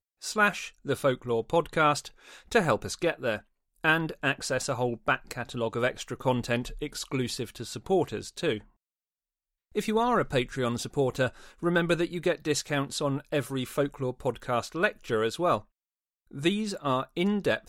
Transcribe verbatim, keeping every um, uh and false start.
slash the Folklore Podcast to help us get there, and access a whole back catalogue of extra content exclusive to supporters too. If you are a Patreon supporter, remember that you get discounts on every Folklore Podcast lecture as well. These are in-depth